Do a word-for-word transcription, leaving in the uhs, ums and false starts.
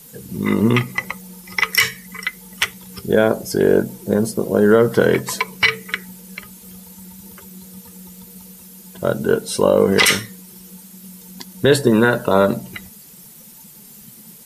Mm-hmm. Yeah, see, it instantly rotates. I did it slow here. Missed him that time.